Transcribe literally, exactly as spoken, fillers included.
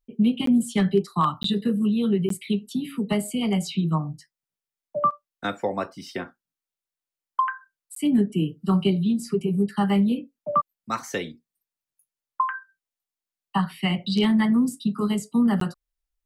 Mécanicien P trois. Je peux vous lire le descriptif ou passer à la suivante. Informaticien. C'est noté. Dans quelle ville souhaitez-vous travailler? Marseille. Parfait. J'ai une annonce qui correspond à votre